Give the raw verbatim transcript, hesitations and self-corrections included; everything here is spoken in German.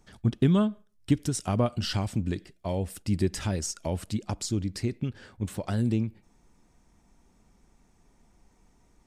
Und immer gibt es aber einen scharfen Blick auf die Details, auf die Absurditäten und vor allen Dingen